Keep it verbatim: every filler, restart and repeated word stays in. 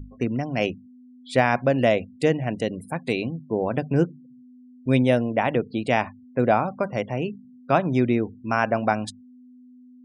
tiềm năng này ra bên lề trên hành trình phát triển của đất nước. Nguyên nhân đã được chỉ ra, từ đó có thể thấy có nhiều điều mà đồng bằng